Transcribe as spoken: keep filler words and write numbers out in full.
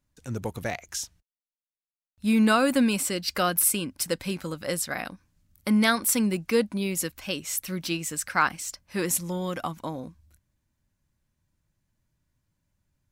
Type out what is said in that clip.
in the book of Acts. You know the message God sent to the people of Israel, announcing the good news of peace through Jesus Christ, who is Lord of all.